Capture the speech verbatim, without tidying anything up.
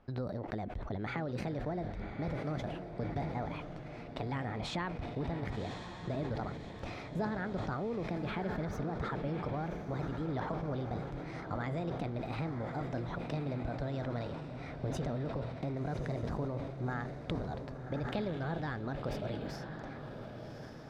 ضوء انقلاب، ولما حاول يخلف ولد مات اتناشر واتبقى واحد. كان لعنة على الشعب وتم اغتياله، ده ابنه طبعا. ظهر عنده الطاعون وكان بيحارب في نفس الوقت حربيين كبار مهددين لحكمه وللبلد، ومع ذلك كان من اهم وافضل حكام الامبراطوريه الرومانيه. ونسيت اقول لكم ان مراته كانت بتخونه مع طوب الارض. بنتكلم النهارده عن ماركوس اوريليوس.